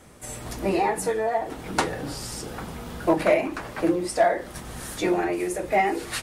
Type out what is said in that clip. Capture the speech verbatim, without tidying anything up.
The answer to that? Yes. Okay, can you start? Do you want to use a pen?